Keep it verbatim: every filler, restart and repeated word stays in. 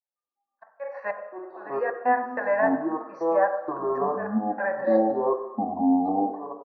Aquest fet podria haver accelerat i propiciat un dur retret.